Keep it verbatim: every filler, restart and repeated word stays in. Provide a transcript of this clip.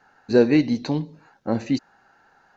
Vous avez, dit-on, un fils.